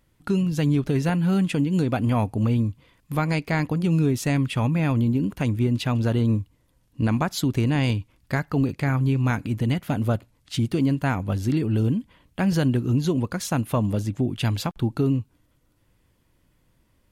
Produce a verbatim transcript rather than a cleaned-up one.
Cưng dành nhiều thời gian hơn cho những người bạn nhỏ của mình và ngày càng có nhiều người xem chó mèo như những thành viên trong gia đình. Nắm bắt xu thế này, các công nghệ cao như mạng Internet vạn vật, trí tuệ nhân tạo và dữ liệu lớn đang dần được ứng dụng vào các sản phẩm và dịch vụ chăm sóc thú cưng.